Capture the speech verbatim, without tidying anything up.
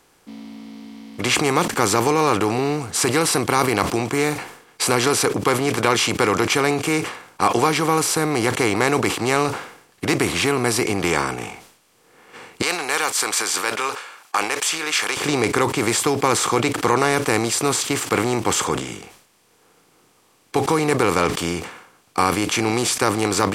Když mě matka zavolala domů, seděl jsem právě na pumpě, snažil se upevnit další pero do čelenky a uvažoval jsem, jaké jméno bych měl, kdybych žil mezi indiány. Jen nerad jsem se zvedl a nepříliš rychlými kroky vystoupal schody k pronajaté místnosti v prvním poschodí. Pokoj nebyl velký a většinu místa v něm zabíral